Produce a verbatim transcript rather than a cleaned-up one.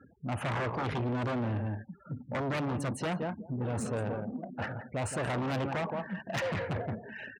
Nafarroako Irinaren ondoan mintzatzea, beraz, plazer animalikoa.